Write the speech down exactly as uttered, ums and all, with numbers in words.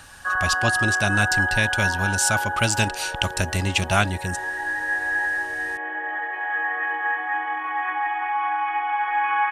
by Sports Minister Nathi Mthethwa as well as SAFA President Doctor Danny Jordaan. You can